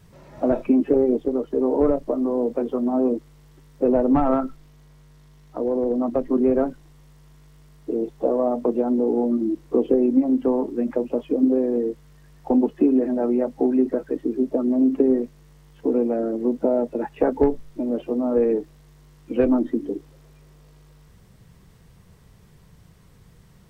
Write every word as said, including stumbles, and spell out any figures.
a las quince horas, cuando personal de la Armada, a bordo de una patrullera, eh, estaba apoyando un procedimiento de incautación de combustibles en la vía pública, específicamente sobre la ruta Traschaco, en la zona de Remancito.